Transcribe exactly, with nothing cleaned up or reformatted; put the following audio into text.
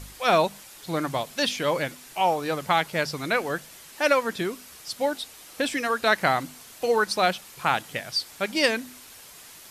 Well, to learn about this show and all the other podcasts on the network, head over to sportshistorynetwork.com forward slash podcasts. Again,